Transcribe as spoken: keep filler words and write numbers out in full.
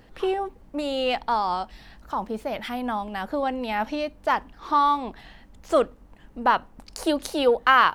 พี่มีเอ่อของพิเศษให้น้องนะคือวันนี้พี่จัดห้องสุดแบบคิวๆอ่ะ